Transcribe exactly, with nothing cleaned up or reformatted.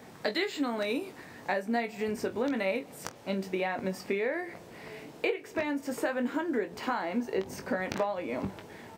Additionally, as nitrogen sublimates into the atmosphere, it expands to seven hundred times its current volume.